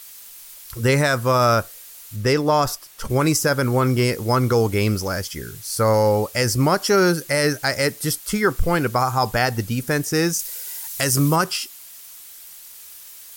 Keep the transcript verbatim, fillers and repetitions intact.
they have uh, they lost twenty-seven one game one goal games last year. So as much as as I just to your point about how bad the defense is, as much